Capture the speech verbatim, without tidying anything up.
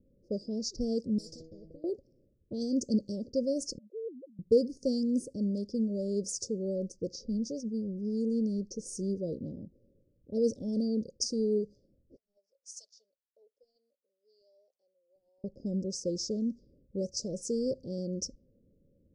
for hashtag Make It Awkward and an activist. Big things and making waves towards the changes we really need to see right now. I was honored to have such an open, real, and raw conversation with Chelsea, and